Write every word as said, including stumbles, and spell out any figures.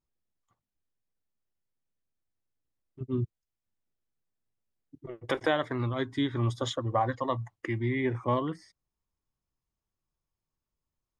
مم. انت تعرف ان الاي تي في المستشفى بيبقى عليه طلب كبير خالص.